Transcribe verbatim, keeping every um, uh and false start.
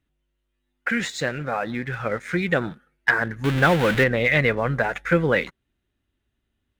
Christian valued her freedom and would never deny anyone that privilege.